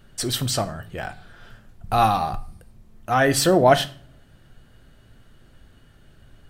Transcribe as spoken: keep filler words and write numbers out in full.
It was from summer, yeah. Uh, I started watching...